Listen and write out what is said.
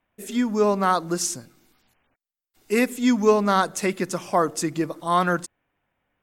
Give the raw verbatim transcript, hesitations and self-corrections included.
if you will not listen, if you will not take it to heart to give honor to